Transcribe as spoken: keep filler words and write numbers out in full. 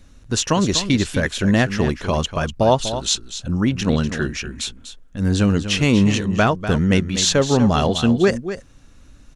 The strongest heat effects are naturally caused by bosses and regional intrusions, and the zone of change about them may be several miles in width.